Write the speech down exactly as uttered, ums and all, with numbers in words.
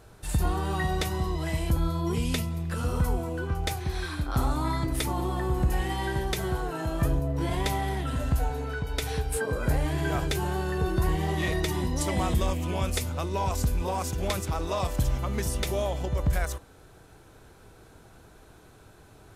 I lost and lost ones I loved. I miss you all, hope I pass